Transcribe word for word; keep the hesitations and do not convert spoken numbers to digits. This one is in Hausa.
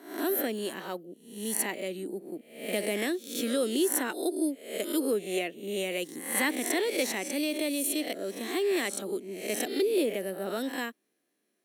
Kamfani a hagu mita ɗari uku, daga nan kilomita uku da ɗigo biyar ne ya rage. Za ka tarar da shataletale sai ka ɗauki hanya ta huɗu da ta ɓulle daga gabanka.